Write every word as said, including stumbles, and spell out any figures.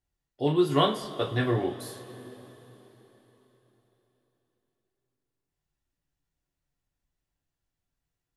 always runs but never walks.